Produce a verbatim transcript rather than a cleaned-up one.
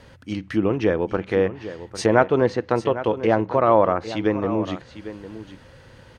il più longevo, perché se è nato nel settantotto e ancora ora si vende musica